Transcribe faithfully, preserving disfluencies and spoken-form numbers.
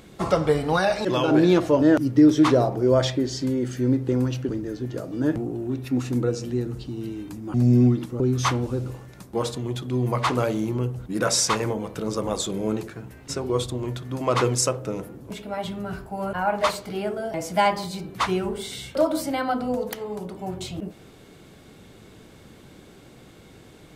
Também, não é? Da minha forma, né? E Deus e o Diabo. Eu acho que esse filme tem uma inspiração em Deus e o Diabo, né? O último filme brasileiro que me marcou muito foi O Som ao Redor. Gosto muito do Macunaíma, Iracema, uma transamazônica. Eu gosto muito do Madame Satã. Os que mais me marcou, A Hora da Estrela, A Cidade de Deus, todo o cinema do, do, do Coutinho.